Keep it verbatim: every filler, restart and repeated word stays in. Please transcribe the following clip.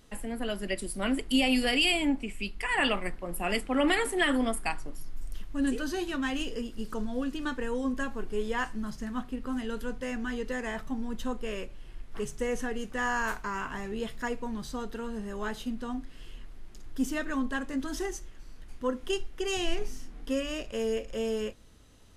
a los derechos humanos y ayudaría a identificar a los responsables, por lo menos en algunos casos. Bueno, ¿sí? Entonces, Yomari, y, y como última pregunta, porque ya nos tenemos que ir con el otro tema, yo te agradezco mucho que, que estés ahorita a, a vía Skype con nosotros desde Washington. Quisiera preguntarte, entonces, ¿por qué crees que eh, eh,